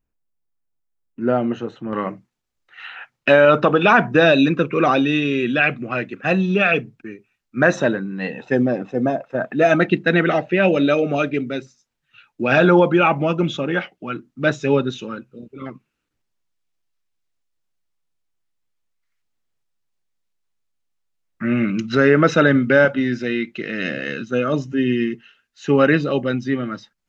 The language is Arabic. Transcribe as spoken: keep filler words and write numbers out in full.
لا مش اسمران. آه طب اللاعب ده اللي انت بتقول عليه لاعب مهاجم، هل لعب مثلا في ما في ما في لا اماكن تانية بيلعب فيها، ولا هو مهاجم بس؟ وهل هو بيلعب مهاجم صريح ولا بس؟ هو ده السؤال، هو بيلعب. مم. زي مثلا مبابي، زي ك- آه زي قصدي سواريز او بنزيما مثلا.